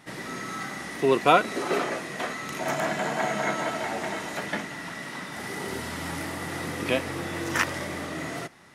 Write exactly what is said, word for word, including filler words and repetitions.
Pull it apart. Okay.